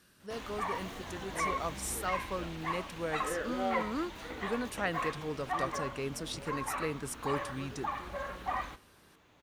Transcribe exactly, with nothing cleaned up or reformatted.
There goes the infidelity of cell phone networks. Mm-hmm. We're going to try and get hold of Doctor again so she can explain this goat reading.